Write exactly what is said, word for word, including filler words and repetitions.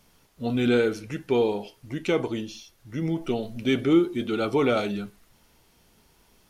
On élève du porc, du cabri, du mouton, des bœufs et de la volaille.